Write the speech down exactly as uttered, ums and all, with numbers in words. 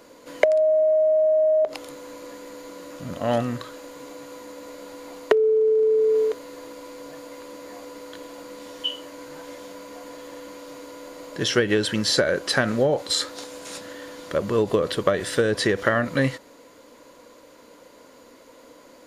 On. This radio has been set at ten watts, but will go up to about thirty apparently.